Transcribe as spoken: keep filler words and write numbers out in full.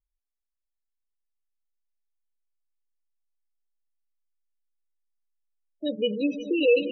So did we see